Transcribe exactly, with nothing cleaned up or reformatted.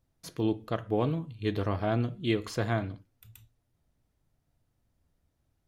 Сполук карбону, гідрогену і оксигену